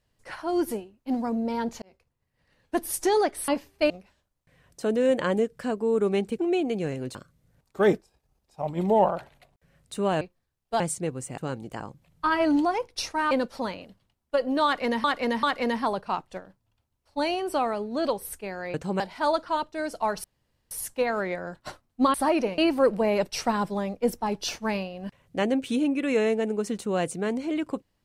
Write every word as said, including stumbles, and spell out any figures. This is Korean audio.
cozy and romantic, but still exciting. 저는 아늑하고 로맨틱 흥미 있는 여행을 좋아. Great. Tell me more. 좋아요. 말씀해 보세요. 좋아합니다. I like traveling in a plane, but not in a not in a not in a helicopter. Planes are a little scary, but helicopters are scarier. My favorite way of traveling is by train. 나는 비행기로 여행하는 것을 좋아하지만 헬리콥터